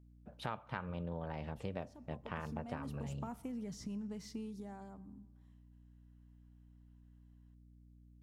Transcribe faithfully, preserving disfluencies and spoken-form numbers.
ชอบทำเมนูอะไรครับที่แบบแบบทานประจำอะไร